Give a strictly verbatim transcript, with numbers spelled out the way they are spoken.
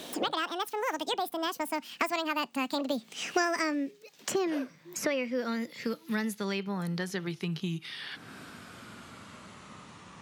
record out, and that's from Louisville, but you're based in Nashville, so I was wondering how that uh, came to be. Well, um, Tim Sawyer, who owns, who runs the label and does everything, he